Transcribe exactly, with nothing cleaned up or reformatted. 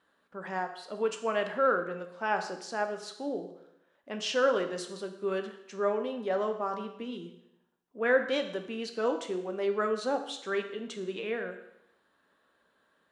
perhaps, of which one had heard in the class at Sabbath school, and surely this was a good, droning, yellow-bodied bee. Where did the bees go to when they rose up straight into the air?